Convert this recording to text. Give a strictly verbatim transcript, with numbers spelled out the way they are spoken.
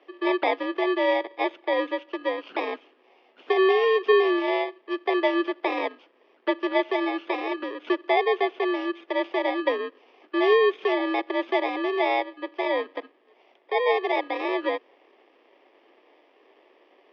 Até vou vender as coisas que Deus fez. Semeie de manhã e também de tarde, porque você não sabe se todas as sementes crescerão bem, nem se uma crescerá melhor do que a outra. Palavra dada.